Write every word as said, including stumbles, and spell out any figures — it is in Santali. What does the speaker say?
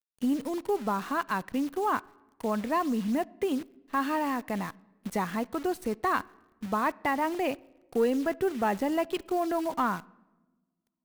ᱤᱧ ᱩᱱᱠᱩ ᱵᱟᱦᱟ ᱟᱹᱠᱷᱨᱤᱧ ᱠᱚᱣᱟᱜ ᱠᱚᱰᱨᱟ ᱢᱤᱦᱱᱟᱹᱛ ᱛᱤᱧ ᱦᱟᱦᱟᱲᱟ ᱟᱠᱟᱱᱟ, ᱡᱟᱦᱟᱸᱭ ᱠᱚᱫᱚ ᱥᱮᱛᱟᱜ ᱵᱟᱨ ᱴᱟᱲᱟᱝ ᱨᱮ ᱠᱳᱭᱮᱢᱵᱟᱴᱩᱨ ᱵᱟᱡᱟᱨ ᱞᱟᱹᱜᱤᱫ ᱠᱚ ᱳᱰᱳᱠᱚᱜᱼᱟ ᱾